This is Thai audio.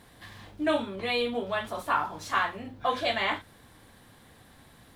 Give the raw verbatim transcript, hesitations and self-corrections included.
หนุ่มในหมู่มวลสาวๆของฉันโอเคไหม